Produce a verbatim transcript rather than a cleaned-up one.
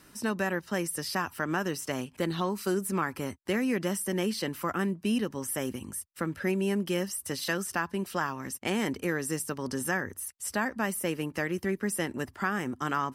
There's no better place to shop for Mother's Day than Whole Foods Market. They're your destination for unbeatable savings. From premium gifts to show-stopping flowers and irresistible desserts. Start by saving thirty-three percent with Prime on all